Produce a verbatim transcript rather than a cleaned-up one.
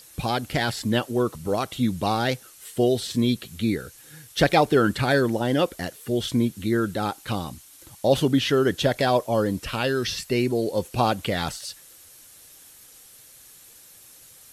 Podcast Network, brought to you by Full Sneak Gear. Check out their entire lineup at full sneak gear dot com. Also be sure to check out our entire stable of podcasts